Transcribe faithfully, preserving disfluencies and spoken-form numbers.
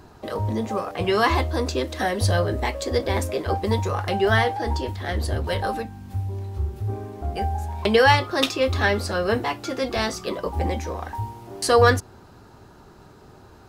and opened the drawer. I knew I had plenty of time, so I went back to the desk and opened the drawer. I knew I had plenty of time, so I went over... Oops. I knew I had plenty of time, so I went back to the desk and opened the drawer. So once